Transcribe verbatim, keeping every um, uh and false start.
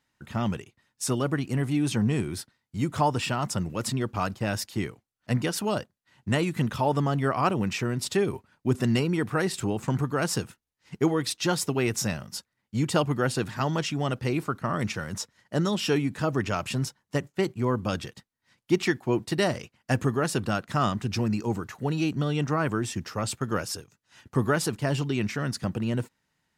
comedy, celebrity interviews, or news, you call the shots on what's in your podcast queue. And guess what? Now you can call them on your auto insurance too, with the Name Your Price tool from Progressive. It works just the way it sounds. You tell Progressive how much you want to pay for car insurance, and they'll show you coverage options that fit your budget. Get your quote today at Progressive dot com to join the over twenty-eight million drivers who trust Progressive. Progressive Casualty Insurance Company and